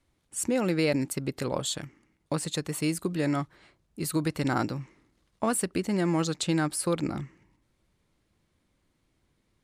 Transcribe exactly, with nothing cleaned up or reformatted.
Smiju li vjernici biti loše? Osjećati se izgubljeno, izgubiti nadu? Ova se pitanja možda čine apsurdna.